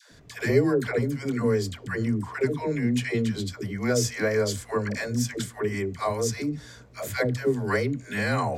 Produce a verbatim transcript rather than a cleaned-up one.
Today, we're cutting through the noise to bring you critical new changes to the U S C I S Form N six forty-eight policy, effective right now.